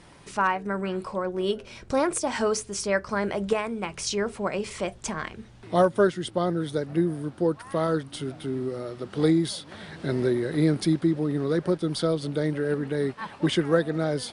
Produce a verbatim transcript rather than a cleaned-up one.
Five Marine Corps League plans to host the stair climb again next year for a fifth time. Our first responders that do report the fires to, to uh, the police and the E M T people, you know, they put themselves in danger every day. We should recognize